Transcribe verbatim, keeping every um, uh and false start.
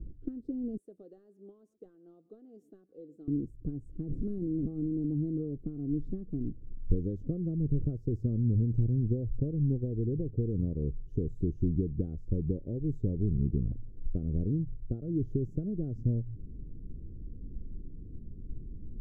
همچنین استفاده از ماسک در ناوگان اسنپ الزامی است، پس حتما این قانون مهم رو فراموش نکنید. پزشکان و متخصصان مهمترین راهکار مقابله با کرونا رو شستشوی دست‌ها با آب و صابون می‌دونند. بنابراین برای شستن دست‌ها